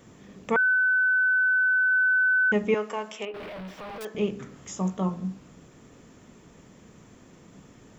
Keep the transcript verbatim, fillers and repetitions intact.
tapioca cake and salted egg sotong